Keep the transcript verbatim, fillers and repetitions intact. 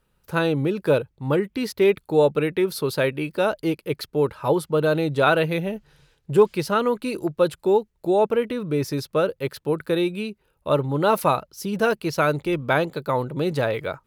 संस्थाएँ मिलकर multi state cooperative society का एक एक्सपोर्ट हाउस बनाने जा रहे हैं, जो किसानों की उपज को कोऑपरेटिव बेसिस पर एक्सपोर्ट करेगी और मुनाफ़ा सीधा किसान के बैंक अकाउंट में जाएगा।